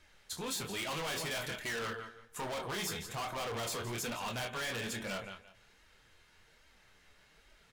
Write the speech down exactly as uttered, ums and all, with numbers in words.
exclusively. Otherwise, he'd have to appear for what reasons? Talk about a wrestler who isn't on that brand and isn't going to